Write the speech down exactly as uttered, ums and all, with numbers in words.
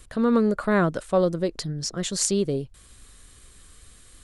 Come among the crowd that follow the victims, I shall see thee.